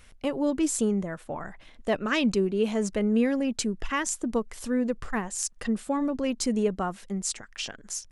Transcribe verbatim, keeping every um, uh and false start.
It will be seen, therefore, that my duty has been merely to pass the book through the press conformably to the above instructions.